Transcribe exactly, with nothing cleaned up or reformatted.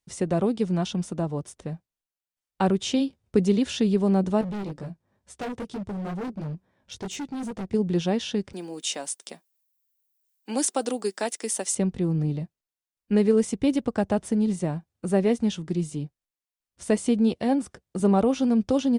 все дороги в нашем садоводстве. А ручей, поделивший его на два берега, стал таким полноводным, что чуть не затопил ближайшие к нему участки. Мы с подругой Катькой совсем приуныли. На велосипеде покататься нельзя, завязнешь в грязи. В соседний Энск замороженным тоже не